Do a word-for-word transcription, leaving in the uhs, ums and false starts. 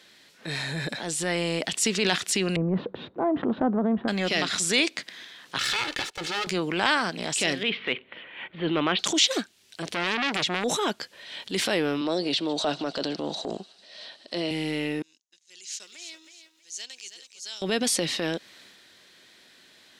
אז הציבי לך ציונים. יש שניים, שלושה דברים שאני עוד מחזיק. אחר כך תבוא הגאולה, אני אעשה ריסט. זה ממש תחושה. אתה מרגיש מרוחק. לפעמים אני מרגיש מרוחק מהקדוש ברוך הוא. ולפעמים, וזה נגיד, זה הרבה בספר,